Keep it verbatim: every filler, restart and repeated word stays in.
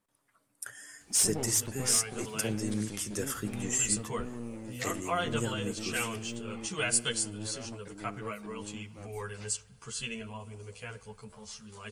Cette espèce est endémique d'Afrique du Sud. R A W has challenged uh, two aspects of the decision of the Copyright Royalty Board in this proceeding involving the mechanical compulsory license.